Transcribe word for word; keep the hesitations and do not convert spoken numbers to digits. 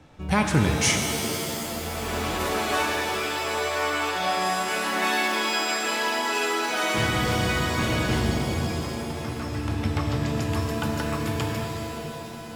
Patronage.